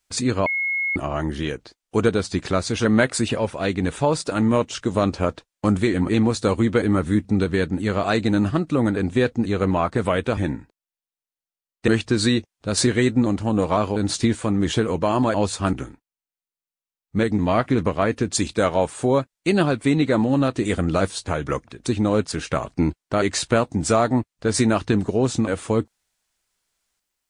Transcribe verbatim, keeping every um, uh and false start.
ihre arrangiert, oder dass die klassische Mac sich auf eigene Faust an Merch gewandt hat, und W M E muss darüber immer wütender werden. Ihre eigenen Handlungen entwerten ihre Marke weiterhin. Möchte sie, dass sie Reden und Honorare im Stil von Michelle Obama aushandeln. Meghan Markle bereitet sich darauf vor, innerhalb weniger Monate ihren Lifestyle-Blog sich neu zu starten, da Experten sagen, dass sie nach dem großen Erfolg